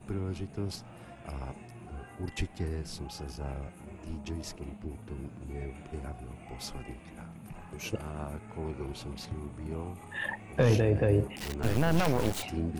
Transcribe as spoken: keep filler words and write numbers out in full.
príležitosť a určite som sa za DJským pultom neprijavil posledný krát. Už a kolegom som slúbil, 对对对对，那那我以前